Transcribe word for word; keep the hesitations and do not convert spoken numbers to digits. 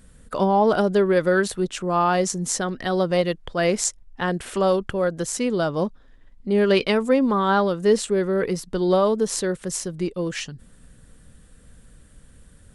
all other rivers which rise in some elevated place and flow toward the sea level, nearly every mile of this river is below the surface of the ocean.